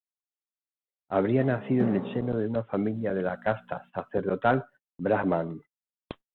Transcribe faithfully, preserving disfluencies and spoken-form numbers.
Habría nacido en el seno de una familia de la casta sacerdotal brahman.